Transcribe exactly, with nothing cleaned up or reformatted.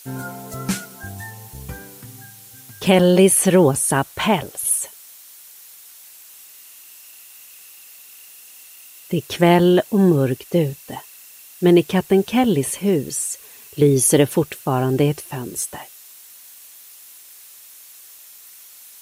Kellys rosa päls. Det är kväll och mörkt ute, men i katten Kellys hus lyser det fortfarande i ett fönster.